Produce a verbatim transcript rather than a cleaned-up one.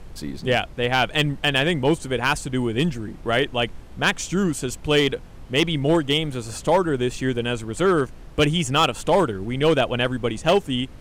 season. Yeah, they have. And and I think most of it has to do with injury, right? Like, Max Strus has played maybe more games as a starter this year than as a reserve, but he's not a starter. We know that when everybody's healthy,